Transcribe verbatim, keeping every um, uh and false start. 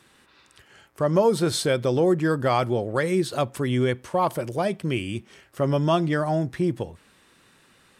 For Moses said, the Lord your God will raise up for you a prophet like me from among your own people.